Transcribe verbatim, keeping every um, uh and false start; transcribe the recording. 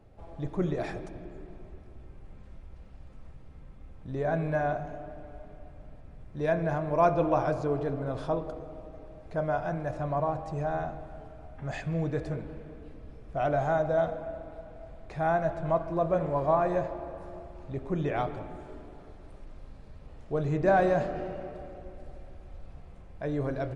لكل أحد، لأن لأنها مراد الله عز وجل من الخلق، كما أن ثمراتها محمودة. فعلى هذا كانت مطلبا وغاية لكل عاقل. والهداية أيها الأبناء